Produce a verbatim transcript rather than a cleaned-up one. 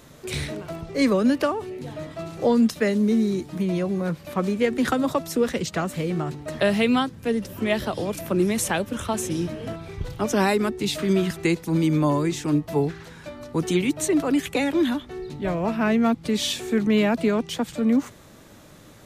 Ich wohne hier. Und wenn meine, meine junge Familie mich besuchen kann, ist das Heimat. Äh, Heimat bedeutet für mich ein Ort, wo ich mir selber sein kann. Also Heimat ist für mich dort, wo mein Mann ist und wo, wo die Leute sind, die ich gerne habe. Ja, Heimat ist für mich auch die Ortschaft, die ich aufgehe.